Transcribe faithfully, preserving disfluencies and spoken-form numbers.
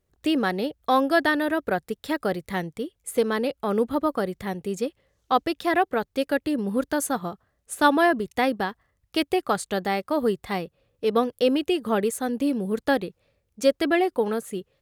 ବ୍ୟକ୍ତିମାନେ ଅଙ୍ଗଦାନର ପ୍ରତୀକ୍ଷା କରିଥାନ୍ତି, ସେମାନେ ଅନୁଭବ କରିଥାନ୍ତି ଯେ ଅପେକ୍ଷାର ପ୍ରତ୍ୟେକଟି ମୁହୂର୍ତ୍ତ ସହ ସମୟ ବିତାଇବା କେତେ କଷ୍ଟଦାୟକ ହୋଇଥାଏ ଏବଂ ଏମିତି ଘଡ଼ିସନ୍ଧି ମୁହୂର୍ତ୍ତରେ ଯେତେବେଳେ କୌଣସି